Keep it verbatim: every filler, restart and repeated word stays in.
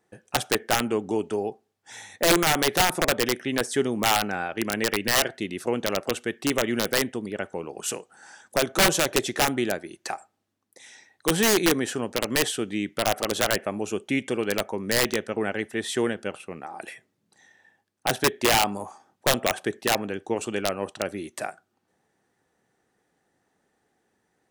aspettando Godot. È una metafora dell'inclinazione umana a rimanere inerti di fronte alla prospettiva di un evento miracoloso, qualcosa che ci cambi la vita. Così io mi sono permesso di parafrasare il famoso titolo della commedia per una riflessione personale. Aspettiamo, quanto aspettiamo nel corso della nostra vita.